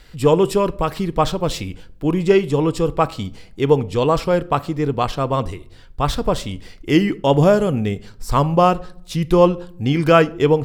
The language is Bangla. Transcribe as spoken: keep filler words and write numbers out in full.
জলচর পাখির পাশাপাশি পরিযায়ী জলচর পাখি এবং জলাশয়ের পাখিদের বাসা বাঁধে। পাশাপাশি এই অভয়ারণ্যে সাম্বার, চিতল, নীলগাই এবং